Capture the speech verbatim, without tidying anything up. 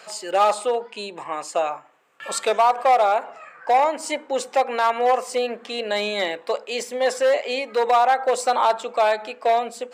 रासों की भाषा। उसके बाद कह रहा है कौन सी पुस्तक नामवर सिंह की नहीं है, तो इसमें से ही दोबारा क्वेश्चन आ चुका है कि कौन सी